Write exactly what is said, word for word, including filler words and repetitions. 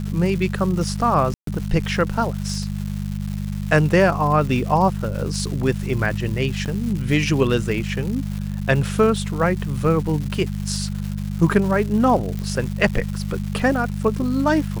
may become the stars of the picture palace. And there are the authors with imagination, visualization, and first-rate verbal gifts, who can write novels and epics but cannot for the life of